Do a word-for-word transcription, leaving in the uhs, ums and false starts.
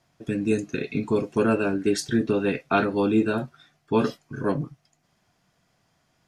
Dependiente incorporada al distrito de Argólida por Roma.